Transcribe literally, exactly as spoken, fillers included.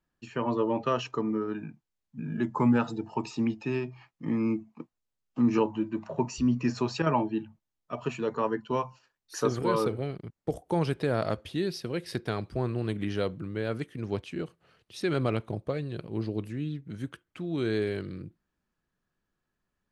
différents avantages comme euh, les commerces de proximité, une, une genre de, de proximité sociale en ville. Après, je suis d'accord avec toi, que ça C'est vrai, c'est soit... vrai. Pour quand j'étais à, à pied, c'est vrai que c'était un point non négligeable. Mais avec une voiture, tu sais, même à la campagne, aujourd'hui, vu que tout est,